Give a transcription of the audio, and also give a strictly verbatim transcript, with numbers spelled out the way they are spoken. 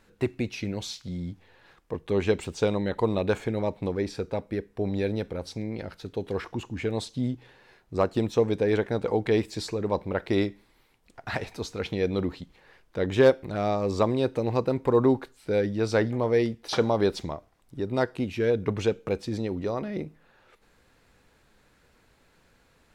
typy činností, protože přece jenom jako nadefinovat nový setup je poměrně pracný a chce to trošku zkušeností, zatímco vy tady řeknete OK, chci sledovat mraky a je to strašně jednoduchý. Takže za mě tenhle ten produkt je zajímavý třema věcma. Jednak, že je dobře precizně udělaný,